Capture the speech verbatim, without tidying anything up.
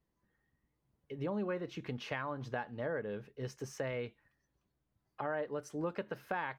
the only way that you can challenge that narrative is to say, all right, let's look at the fact